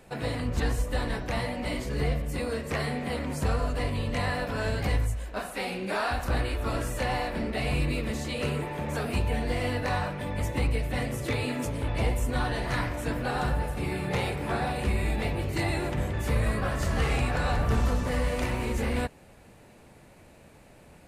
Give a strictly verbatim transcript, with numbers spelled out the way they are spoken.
I've been just an appendage, live to attend him so that he never lifts a finger. Twenty-four seven baby machine, so he can live out his picket fence dreams. It's not an act of love if you make her, you make me do too much labor.